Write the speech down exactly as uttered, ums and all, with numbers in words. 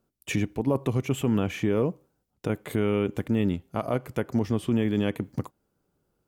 Čiže podľa toho, čo som našiel, tak, tak není. A ak, tak možno sú niekde nejaké